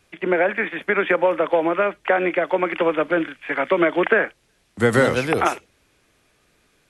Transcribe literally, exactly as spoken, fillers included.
Τη μεγαλύτερη συσπήρωση από όλα τα κόμματα, πιάνει και ακόμα και το ογδόντα πέντε τοις εκατό. Με ακούτε? Βεβαίως. Α,